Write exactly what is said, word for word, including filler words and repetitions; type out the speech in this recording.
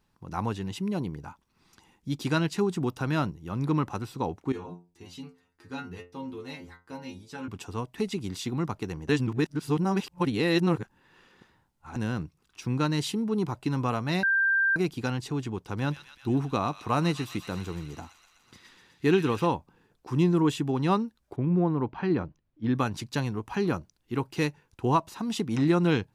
뭐 나머지는 십 년입니다. 이 기간을 채우지 못하면 연금을 받을 수가 없고요. 대신 그간 냈던 돈에 약간의 이자를 붙여서 퇴직 일시금을 받게 됩니다. 아는 중간에 신분이 바뀌는 바람에 기간을 채우지 못하면 노후가 불안해질 수 있다는 점입니다. 예를 들어서 군인으로 십오 년, 공무원으로 팔 년, 일반 직장인으로 팔 년 이렇게 도합 삼십일 년을